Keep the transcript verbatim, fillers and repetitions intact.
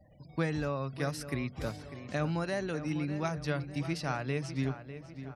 Quello che ho scritto è un modello di linguaggio artificiale sviluppato